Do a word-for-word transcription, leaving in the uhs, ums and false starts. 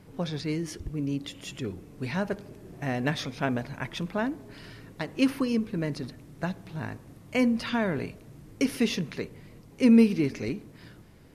What it is we need to do. We have a, a National Climate Action Plan, and if we implemented that plan entirely, efficiently, immediately,